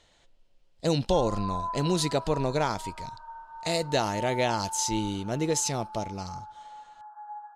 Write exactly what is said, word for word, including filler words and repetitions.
È un porno, è musica pornografica. Eh dai ragazzi, ma di che stiamo a parlare?